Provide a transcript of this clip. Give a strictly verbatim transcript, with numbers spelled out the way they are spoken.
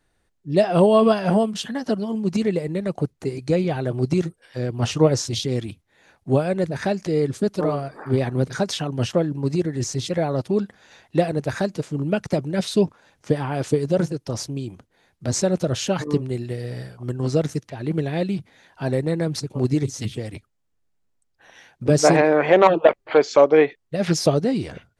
لا، هو ما هو مش هنقدر نقول مديري، لان انا كنت جاي على مدير آه، مشروع استشاري. وانا دخلت اه. الفتره، يعني ما دخلتش على المشروع المدير الاستشاري على طول. لا، انا دخلت في المكتب نفسه، في ع- في اداره التصميم. بس انا ترشحت مم. من ال- من وزاره التعليم العالي على ان انا امسك مدير استشاري. ده بس ال- هنا ولا في السعودية؟ لا، في السعوديه.